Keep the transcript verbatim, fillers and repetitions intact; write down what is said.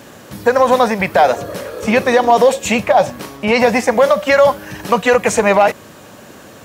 Tenemos unas invitadas. Si yo te llamo a dos chicas y ellas dicen, bueno, quiero, no quiero que se me vaya.